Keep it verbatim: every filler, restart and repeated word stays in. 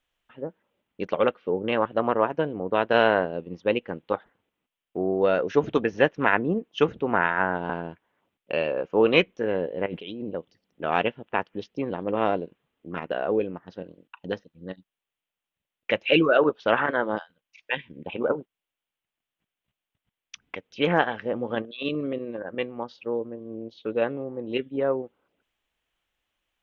واحدة يطلعوا لك في أغنية واحدة مرة واحدة. الموضوع ده بالنسبة لي كان تحفة. و- وشفته بالذات مع مين؟ شفته مع آه، في أغنية آه، راجعين، لو تف- لو عارفها، بتاعت فلسطين اللي عملوها ل- مع ده أول ما حصل الأحداث اللي هناك. كانت حلوة قوي بصراحة. أنا ما مش فاهم، ده حلو قوي. كانت فيها أغ- مغنيين من من مصر ومن السودان ومن ليبيا.